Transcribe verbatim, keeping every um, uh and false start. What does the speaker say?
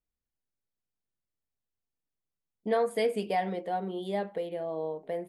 No sé si quedarme toda mi vida, pero pensé